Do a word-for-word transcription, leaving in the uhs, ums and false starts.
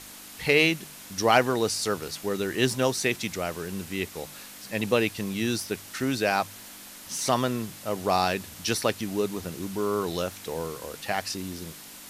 paid driverless service where there is no safety driver in the vehicle. Anybody can use the Cruise app, summon a ride just like you would with an Uber or Lyft or, or a taxi using